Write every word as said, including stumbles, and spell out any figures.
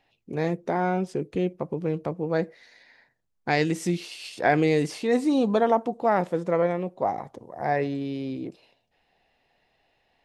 né? Tá, não sei o que, papo vem, papo vai. Aí ele se. Aí a menina disse, chinesinho, bora lá pro quarto, fazer trabalhar no quarto. Aí